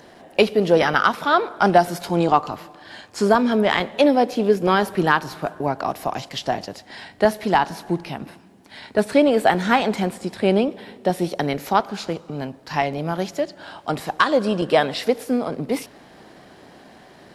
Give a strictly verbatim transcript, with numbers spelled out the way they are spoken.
Ich bin Juliana Afram und das ist Toni Rockhoff. Zusammen haben wir ein innovatives neues Pilates-Workout für euch gestaltet, das Pilates Bootcamp. Das Training ist ein High-Intensity-Training, das sich an den fortgeschrittenen Teilnehmer richtet und für alle die, die gerne schwitzen und ein bisschen